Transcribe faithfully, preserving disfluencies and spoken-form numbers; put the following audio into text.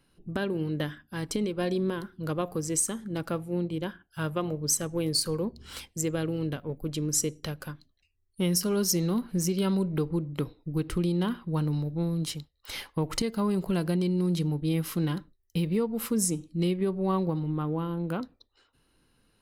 balunda ate ne balima nga bakozesa nakavundira ava mu busa bw'ensolo ze balunda okugimusa ettaka. Ensolo zino zirya muddo buddo gwe tulina wano mu bungi. Okuteekawo enkolagana ennungi mu byenfuna, ebyobufuzi n'ebyobuwangwa mu mawanga